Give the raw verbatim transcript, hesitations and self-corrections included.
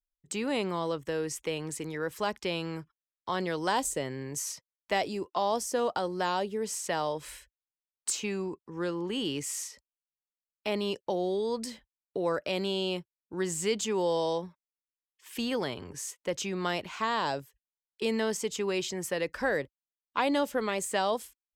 doing all of those things and you're reflecting on your lessons, that you also allow yourself to release any old or any residual feelings that you might have in those situations that occurred. I know for myself,